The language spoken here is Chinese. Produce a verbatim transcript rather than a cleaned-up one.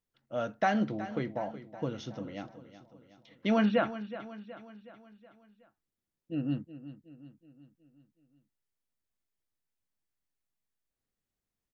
呃单独汇报或者是怎么样？因为是这样，嗯嗯